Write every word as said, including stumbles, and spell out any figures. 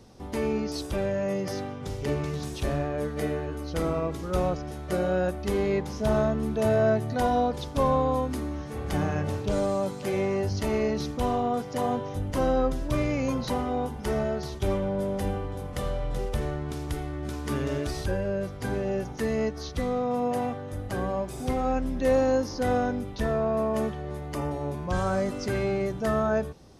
His space, his chariots of wrath, the deeps under clouds form, and dark is his path on the wings of the storm. This earth with its store of wonders untold, Almighty thy